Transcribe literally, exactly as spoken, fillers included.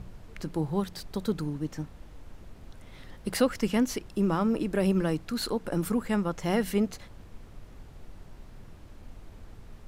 Het behoort tot de doelwitten. Ik zocht de Gentse imam Ibrahim Laytous op en vroeg hem wat hij vindt